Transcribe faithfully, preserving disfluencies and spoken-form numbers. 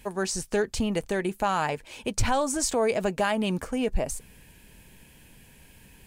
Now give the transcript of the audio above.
verses thirteen to thirty-five, it tells the story of a guy named Cleopas.